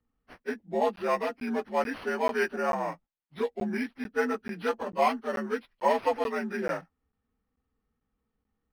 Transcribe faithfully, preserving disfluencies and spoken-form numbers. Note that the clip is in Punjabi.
ਇੱਕ ਬਹੁਤ ਜ਼ਿਆਦਾ ਕੀਮਤ ਵਾਲੀ ਸੇਵਾ ਵੇਖ ਰਿਹਾ ਹਾਂ ਜੋ ਉਮੀਦ ਕੀਤੇ ਨਤੀਜੇ ਪ੍ਰਦਾਨ ਕਰਨ ਵਿੱਚ ਅਸਫਲ ਰਹਿੰਦੀ ਹੈ।